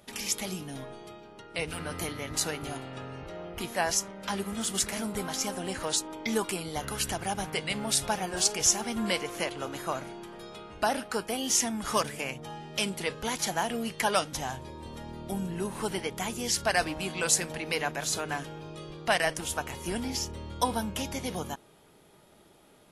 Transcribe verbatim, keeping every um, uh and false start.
cristalino, en un hotel de ensueño. Quizás algunos buscaron demasiado lejos lo que en la Costa Brava tenemos para los que saben merecer lo mejor. Park Hotel San Jorge, entre Platja d'Aro y Calonja. Un lujo de detalles para vivirlos en primera persona. Para tus vacaciones o banquete de boda.